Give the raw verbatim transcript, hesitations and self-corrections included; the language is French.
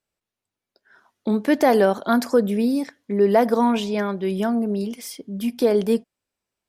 On peut alors introduire le lagrangien de Yang-Mills duquel découle